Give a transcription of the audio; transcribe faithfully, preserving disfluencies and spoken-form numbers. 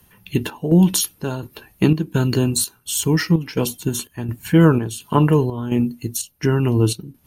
It holds that independence, social justice and fairness underlie its journalism.